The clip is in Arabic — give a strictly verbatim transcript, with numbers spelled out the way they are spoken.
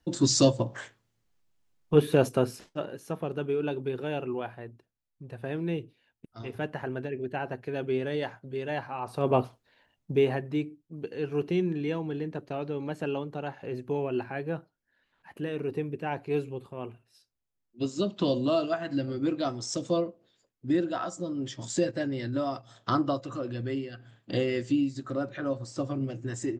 في السفر. بص يا اسطى، الس- السفر ده بيقول لك بيغير الواحد. انت فاهمني؟ اه. بيفتح المدارك بتاعتك كده، بيريح بيريح اعصابك، بيهديك ب- الروتين اليوم اللي انت بتقعده. مثلا لو انت رايح اسبوع ولا حاجة، هتلاقي الروتين بتاعك يظبط خالص. بالظبط والله، الواحد لما بيرجع من السفر بيرجع اصلا شخصية تانية، اللي هو عنده طاقة ايجابية. آه، في ذكريات حلوة في السفر ما تنسي